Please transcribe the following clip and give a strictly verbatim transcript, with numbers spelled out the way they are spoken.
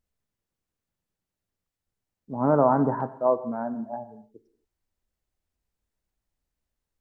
ما هو انا لو عندي حد اقعد معاه من اهلي